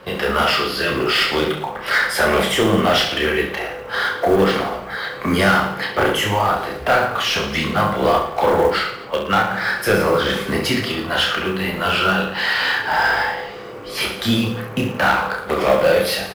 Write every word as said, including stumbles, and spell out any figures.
нашу землю швидко. Саме в цьому наш пріоритет. Кожного дня працювати так, щоб війна була коротша. Однак це залежить не тільки від наших людей, на жаль, які і так викладаються